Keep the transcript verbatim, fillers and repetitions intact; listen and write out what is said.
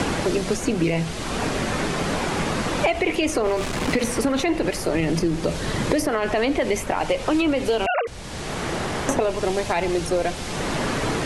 Impossibile. È perché sono, pers- sono cento persone innanzitutto, poi sono altamente addestrate, ogni mezz'ora cosa la potrò mai fare in mezz'ora?